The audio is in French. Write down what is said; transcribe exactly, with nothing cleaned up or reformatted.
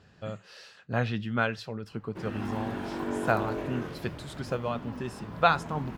Heu, là, j'ai du mal sur le truc autorisant. Ça raconte en fait, tout ce que ça veut raconter, c'est vaste, hein, beaucoup